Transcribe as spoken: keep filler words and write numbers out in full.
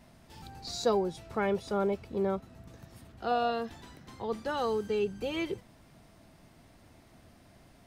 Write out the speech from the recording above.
So is Prime Sonic, you know. Uh, although they did